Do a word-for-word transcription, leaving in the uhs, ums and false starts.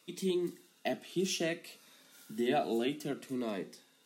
Eating Abhishek there later tonight.